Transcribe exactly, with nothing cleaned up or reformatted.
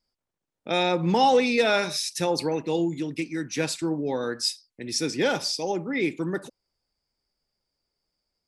Uh, Molly uh, tells Relic, oh, you'll get your just rewards. And he says, yes, I'll agree. For McClure,